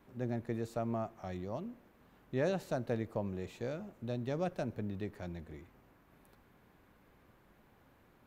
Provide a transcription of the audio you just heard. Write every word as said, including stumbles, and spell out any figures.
dengan kerjasama AYON, Yayasan Telekom Malaysia dan Jabatan Pendidikan Negeri.